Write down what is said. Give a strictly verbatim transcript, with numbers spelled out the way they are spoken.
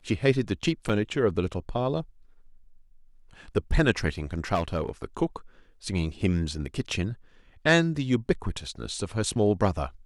She hated the cheap furniture of the little parlour, the penetrating contralto of the cook, singing hymns in the kitchen, and the ubiquitousness of her small brother,